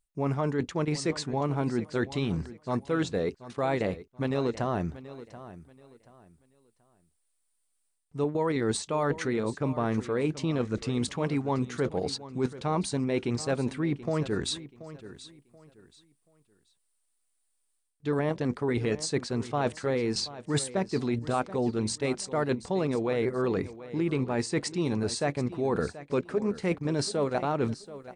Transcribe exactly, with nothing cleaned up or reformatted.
one twenty-six one thirteen, on Thursday, Friday, Manila time. The Warriors' star trio combined for eighteen of the team's twenty-one triples, with Thompson making seven three-pointers. Durant and Curry hit six and five treys, respectively. Golden State started pulling away early, leading by sixteen in the second quarter, but couldn't take Minnesota out of